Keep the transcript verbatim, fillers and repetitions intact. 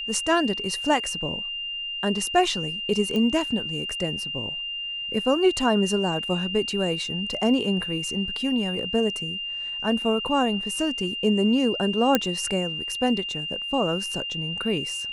The standard is flexible, and especially it is indefinitely extensible. If only time is allowed for habituation to any increase in pecuniary ability and for acquiring facility in the new and larger scale of expenditure that follows such an increase.